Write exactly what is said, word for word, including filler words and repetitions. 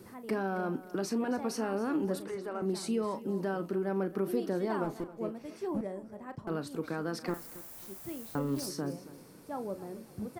que la setmana passada, després de l'emissió del programa El Profeta de Albacete, a les trucades que els